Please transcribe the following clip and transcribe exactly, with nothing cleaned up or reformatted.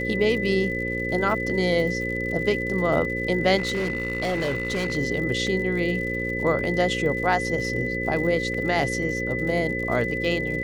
He may be, and often is, a victim of invention and of changes in machinery or industrial processes by which the masses of men are the gainers.